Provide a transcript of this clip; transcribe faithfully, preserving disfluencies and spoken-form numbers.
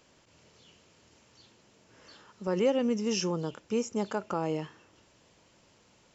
валера медвежонок песня какая